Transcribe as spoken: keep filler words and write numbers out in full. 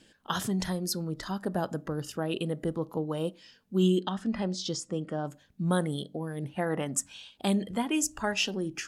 Oftentimes when we talk about the birthright in a biblical way, we oftentimes just think of money or inheritance, and that is partially true.